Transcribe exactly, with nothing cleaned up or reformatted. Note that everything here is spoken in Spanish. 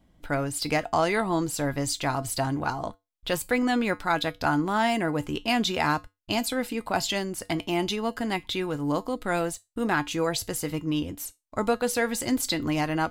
pros to get all your home service jobs done well. Just bring them your project online or with the Angie app, answer a few questions, and Angie will connect you with local pros who match your specific needs. Or book a service instantly at an